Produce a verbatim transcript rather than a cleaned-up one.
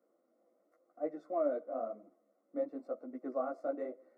I just want to um, mention something, because last Sunday